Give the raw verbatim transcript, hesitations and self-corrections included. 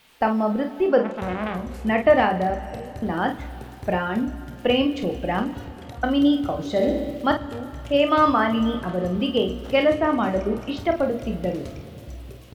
ತಮ್ಮ ವೃತ್ತಿ ಬದುಕಿನ ನಟರಾದ ನಾಥ್, ಪ್ರಾಣ್, ಪ್ರೇಮ್ ಚೋಪ್ರಾ, ಅಮಿನಿ ಕೌಶಲ್ ಮತ್ತು ಹೇಮಾ ಮಾಲಿನಿ ಅವರೊಂದಿಗೆ ಕೆಲಸ ಮಾಡಲು ಇಷ್ಟಪಡುತ್ತಿದ್ದರು.